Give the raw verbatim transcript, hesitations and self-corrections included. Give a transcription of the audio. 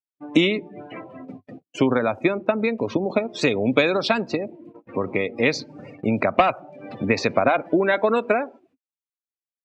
y su relación también con su mujer, según Pedro Sánchez, porque es incapaz de separar una con otra,